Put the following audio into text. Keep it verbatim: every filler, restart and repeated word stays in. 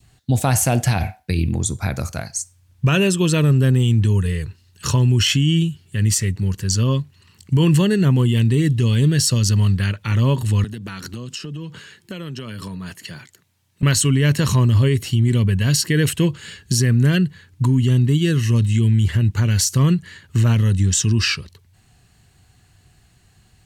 مفصل‌تر به این موضوع پرداخته است. بعد از گذراندن این دوره، خاموشی یعنی سید مرتضی به عنوان نماینده دائم سازمان در عراق وارد بغداد شد و در آنجا اقامت کرد. مسئولیت خانه‌های تیمی را به دست گرفت و ضمناً گوینده رادیو میهن پرستان و رادیو سروش شد.